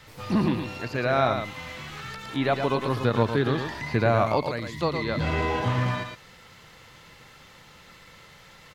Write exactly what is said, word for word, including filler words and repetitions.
será irá por otros derroteros, será otra historia.